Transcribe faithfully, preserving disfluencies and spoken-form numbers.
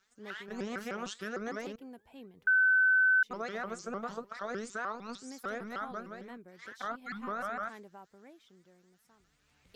Making the taking the payment. Miss Holly remembered that she had had some kind of operation during the summer.